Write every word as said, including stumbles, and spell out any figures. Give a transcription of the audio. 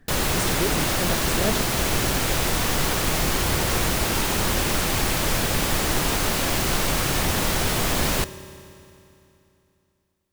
Mister Bacon turned up his legend.